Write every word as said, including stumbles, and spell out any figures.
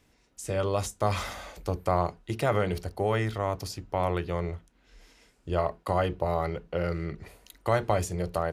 sellaista. Tota, ikävöin yhtä koiraa tosi paljon ja kaipaan, äm, kaipaisin jotain